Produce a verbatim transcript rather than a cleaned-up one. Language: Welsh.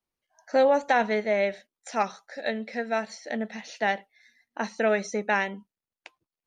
Clywodd Dafydd ef toc yn cyfarth yn y pellter, a throes ei ben.